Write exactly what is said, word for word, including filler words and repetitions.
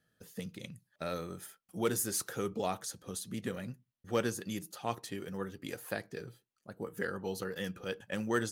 thinking of what is this code block supposed to be doing? What does it need to talk to in order to be effective? Like what variables are input, and where does